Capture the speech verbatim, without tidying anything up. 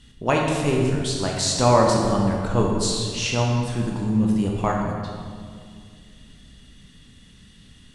White favors, like stars upon their coats, shone through the gloom of the apartment.